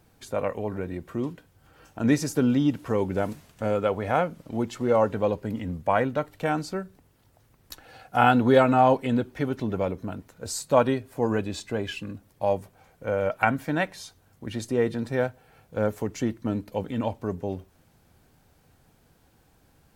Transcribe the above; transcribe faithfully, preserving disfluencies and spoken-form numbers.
that are already approved. And this is the lead program uh, that we have, which we are developing in bile duct cancer. And we are now in the pivotal development, a study for registration of uh, Amphinex, which is the agent here, uh, for treatment of inoperable